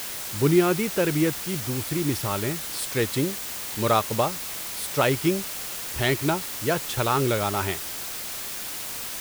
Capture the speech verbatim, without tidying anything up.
बुनियादी तरबियत की दूसरी मिसालें स्ट्रेचिंग, मुराक़बा, स्ट्राइकिंग, फेंकना या छलांग लगाना हैं।